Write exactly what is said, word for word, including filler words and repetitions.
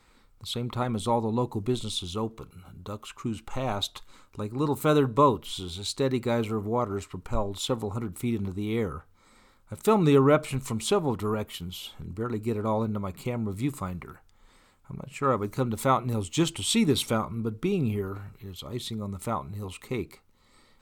the same time as all the local businesses open. Ducks cruise past like little feathered boats as a steady geyser of water is propelled several hundred feet into the air. I filmed the eruption from several directions and barely get it all into my camera viewfinder. I'm not sure I would come to Fountain Hills just to see this fountain, but being here is icing on the Fountain Hills cake.